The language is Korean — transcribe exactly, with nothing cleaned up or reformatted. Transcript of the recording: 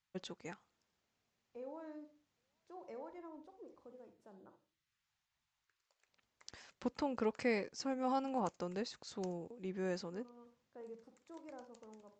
쪽이야. 애월 쪽, 애월이랑은 조금 거리가 있지 않나? 보통 그렇게 설명하는 것 같던데, 숙소 리뷰에서는. 아, 그러니까 이게 북쪽이라서 그런가